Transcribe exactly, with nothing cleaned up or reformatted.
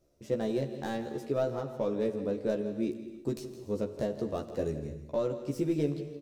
Mission आई है। And उसके बाद हाँ फॉल गाइज मोबाइल के बारे में भी कुछ हो सकता है तो बात करेंगे, और किसी भी गेम की